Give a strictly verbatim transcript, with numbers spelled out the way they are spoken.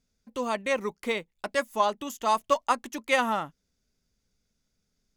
ਤੁਹਾਡੇ ਰੁੱਖੇ ਅਤੇ ਫਾਲਤੂ ਸਟਾਫ਼ ਤੋਂ ਅੱਕ ਚੁੱਕਿਆ ਹਾਂ।